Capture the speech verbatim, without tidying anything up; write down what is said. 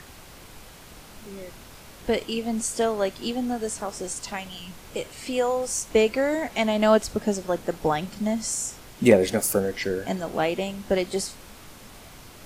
Weird. But even still, like, even though this house is tiny, it feels bigger, and I know it's because of, like, the blankness. Yeah, there's no furniture. And the lighting, but it just...